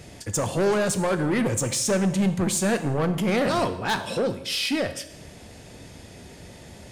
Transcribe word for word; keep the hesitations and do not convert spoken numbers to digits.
It's a whole ass margarita. It's like seventeen percent in one can. Oh, wow. Holy shit.